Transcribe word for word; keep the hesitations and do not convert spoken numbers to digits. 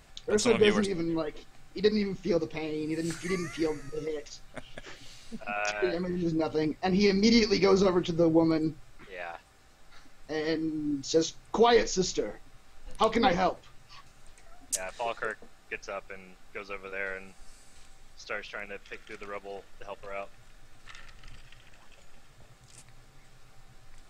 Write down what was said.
Ursa doesn't were... even like. He didn't even feel the pain. He didn't. He didn't feel the hit. Uh, I mean, there's nothing, and he immediately goes over to the woman. Yeah. And says, "Quiet, sister. How can I help?" Yeah, Falkirk gets up and goes over there and starts trying to pick through the rubble to help her out.